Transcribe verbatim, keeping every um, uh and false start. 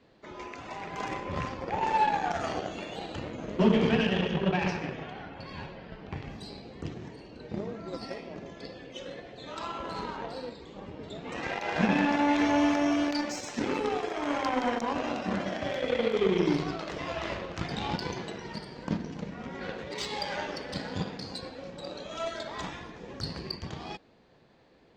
Logan Benedict for the basket.